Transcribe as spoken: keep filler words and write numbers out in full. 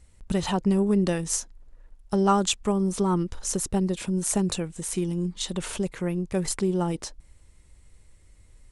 but it had no windows. A large bronze lamp suspended from the centre of the ceiling shed a flickering, ghostly light.